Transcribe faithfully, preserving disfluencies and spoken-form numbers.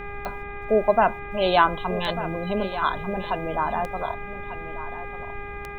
กูก็แบบพยายามทำงานของมึงให้มันผ่านให้มันทันเวลาได้ตลอด